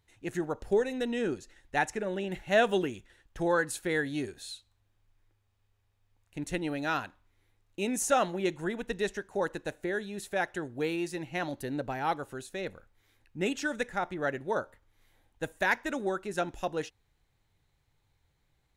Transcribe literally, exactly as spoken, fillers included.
If you're reporting the news, that's going to lean heavily towards fair use. Continuing on. In sum, we agree with the district court that the fair use factor weighs in Hamilton, the biographer's favor. Nature of the copyrighted work. The fact that a work is unpublished